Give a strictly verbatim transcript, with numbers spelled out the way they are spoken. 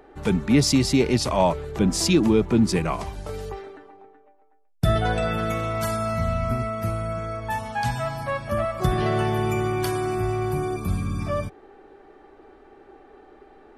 punt b c c s a punt co punt z a.